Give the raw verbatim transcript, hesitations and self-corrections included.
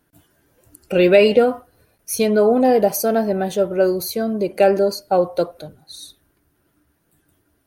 Ribeiro, siendo una de las zonas de mayor producción de caldos autóctonos.